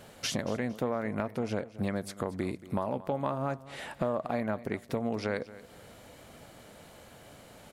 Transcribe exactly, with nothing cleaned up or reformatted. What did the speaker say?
orientovaní na to, že Nemecko by malo pomáhať, aj napriek tomu, že